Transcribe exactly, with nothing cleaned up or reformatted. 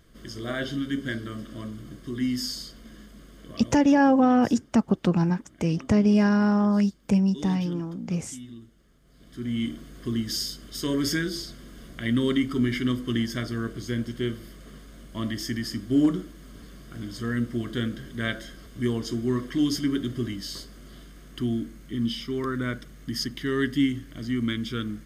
イタリアは行ったことがなくて、イタリアを行ってみたいのです。I know the Commission of Police has a representative on the C D C board, and it's very important that we also work closely with the police to ensure that the security, as you mentioned,